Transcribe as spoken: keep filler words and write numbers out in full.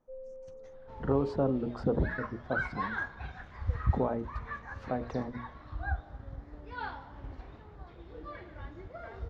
Rosa looks up for the first time, quite frightened.